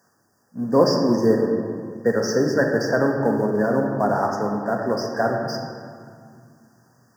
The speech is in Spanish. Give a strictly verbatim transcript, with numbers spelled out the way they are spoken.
Dos huyeron, pero seis regresaron como llegaron para afrontar los cargos